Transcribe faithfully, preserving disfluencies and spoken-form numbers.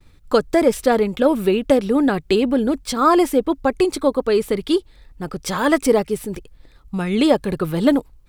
కొత్త రెస్టారెంట్లో వెయిటర్లు నా టేబుల్ను చాలాసేపు పట్టించుకోకపోయేసరికి నాకు చాలా చిరాకేసింది. మళ్ళీ అక్కడకు వెళ్ళను.